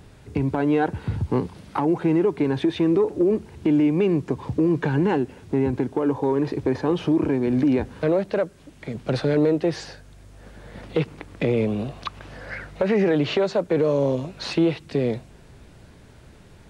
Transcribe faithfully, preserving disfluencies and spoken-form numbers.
empañar ¿no? a un género que nació siendo un elemento, un canal mediante el cual los jóvenes expresaban su rebeldía. La nuestra, eh, personalmente, es, es eh, no sé si religiosa, pero sí este,